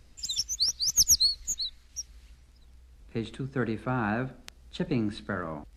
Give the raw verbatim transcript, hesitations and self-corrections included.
Page two thirty-five, Chipping Sparrow.